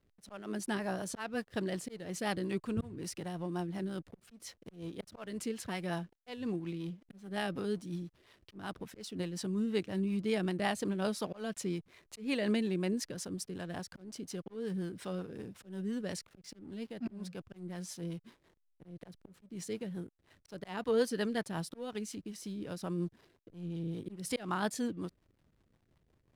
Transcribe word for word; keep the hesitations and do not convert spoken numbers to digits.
Jeg tror, når man snakker cyberkriminalitet, og især den økonomiske, der hvor man vil have noget profit, øh, jeg tror, den tiltrækker alle mulige. Altså der er både de, de meget professionelle, som udvikler nye idéer, men der er simpelthen også roller til, til helt almindelige mennesker, som stiller deres konti til rådighed for, øh, for noget hvidvask, for eksempel, ikke? At mm. nogen skal bringe deres, øh, deres profit i sikkerhed. Så der er både til dem, der tager store risici, og som øh, investerer meget tid,